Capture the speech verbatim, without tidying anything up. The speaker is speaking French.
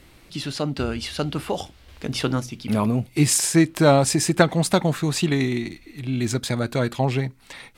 Ils se sentent, ils se sentent forts quand ils sont dans cette équipe. Arnaud. Et c'est un, c'est, c'est un constat qu'ont fait aussi les, les observateurs étrangers.